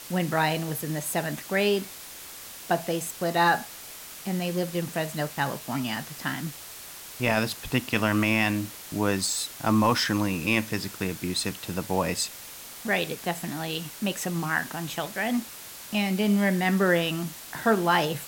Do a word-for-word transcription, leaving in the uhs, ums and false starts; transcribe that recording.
when Brian was in the seventh grade, but they split up and they lived in Fresno, California at the time. Yeah, this particular man was emotionally and physically abusive to the boys. Right, it definitely makes a mark on children. And in remembering her life,